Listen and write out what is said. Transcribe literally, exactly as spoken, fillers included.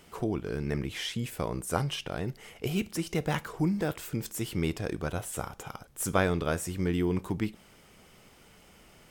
Kohle, nämlich Schiefer und Sandstein, erhebt sich der Berg hundertfünfzig Meter über das Saartal. zweiunddreißig Millionen Kubik